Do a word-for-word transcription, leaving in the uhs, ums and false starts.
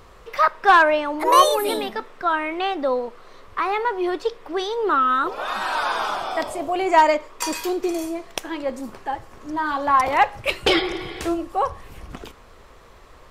कब कर रहे हो मॉम? मुझे मेकअप करने दो। I am a beauty queen mom. तब से बोले जा रहे तू सुनती नहीं है। कहाँ गया जूता नालायक तुमको।